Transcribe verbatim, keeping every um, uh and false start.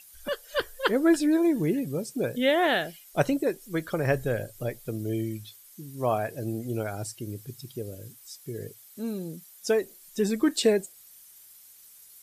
It was really weird, wasn't it? Yeah. I think that we kind of had the like the mood right, and you know, asking a particular spirit. Mm. So there's a good chance